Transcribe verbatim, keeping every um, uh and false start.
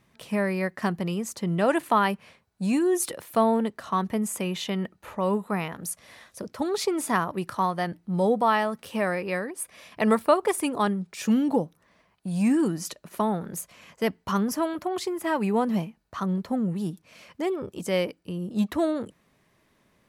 carrier companies to notify used phone compensation programs. So 통신사, we call them mobile carriers. And we're focusing on 중고, used phones. 이제 방송통신사위원회, 방통위는 이제 이 이통